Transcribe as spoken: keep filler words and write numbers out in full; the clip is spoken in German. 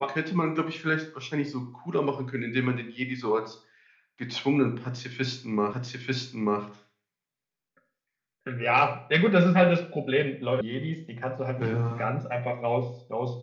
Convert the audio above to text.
hätte man, glaube ich, vielleicht wahrscheinlich so cooler machen können, indem man den Jedi so als gezwungenen Pazifisten macht. Pazifisten macht. Ja, ja gut, das ist halt das Problem. Leute, Jedis, die kannst du halt nicht ja. ganz einfach raus, raus